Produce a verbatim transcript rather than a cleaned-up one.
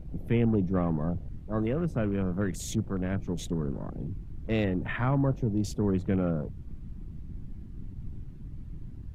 family drama. On the other side, we have a very supernatural storyline. And how much are these stories going to